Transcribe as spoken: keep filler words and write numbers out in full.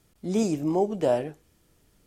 livmoder